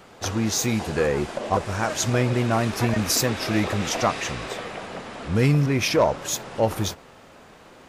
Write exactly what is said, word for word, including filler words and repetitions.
as we see today are perhaps mainly nineteenth century constructions, mainly shops, office